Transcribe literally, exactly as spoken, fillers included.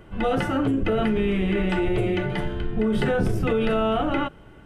వసంతమే ఉషస్సులా